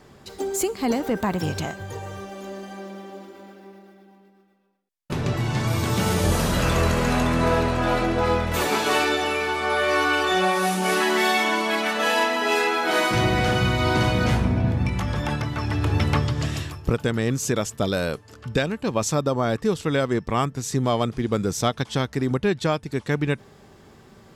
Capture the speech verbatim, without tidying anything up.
Sinhala web අඩවියට. ප්‍රථමයෙන් සිරස්තල දැනට වසා දමා ඇති ඔස්ට්‍රේලියාවේ ප්‍රාන්ත සීමාවන් පිළිබඳ සාකච්ඡා කිරීමට ජාතික කැබිනට්